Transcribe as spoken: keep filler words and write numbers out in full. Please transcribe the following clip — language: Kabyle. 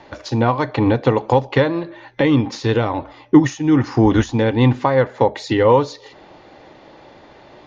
Ttnaɣ akken ad tleqḍ kan ayen tesra i usnulfu d usnerni n Firefox iOS